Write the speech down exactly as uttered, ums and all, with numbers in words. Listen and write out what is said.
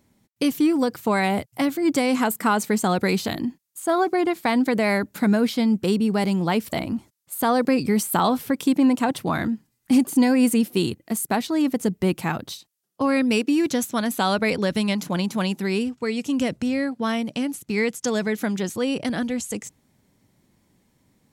If you look for it, every day has cause for celebration. Celebrate a friend for their promotion, baby wedding, life thing. Celebrate yourself for keeping the couch warm. It's no easy feat, especially if it's a big couch. Or maybe you just want to celebrate living in twenty twenty-three, where you can get beer, wine, and spirits delivered from Drizzly in under six